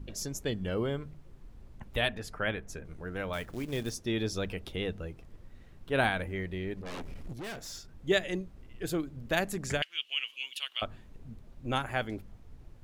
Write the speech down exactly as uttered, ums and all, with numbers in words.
And since they know him, that discredits him. Where they're like, we knew this dude as like a kid. Like, get out of here, dude. Like, yes. Yeah, and so that's exactly the point of when we talk about not having